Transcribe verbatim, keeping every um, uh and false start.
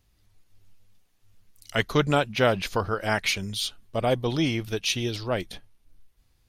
I could not judge for her actions, but I believe that she is right.